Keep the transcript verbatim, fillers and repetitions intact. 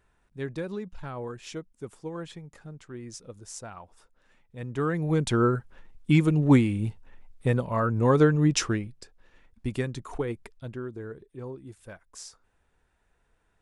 Their deadly power shook the flourishing countries of the South, and during winter, even we, in our northern retreat, began to quake under their ill effects.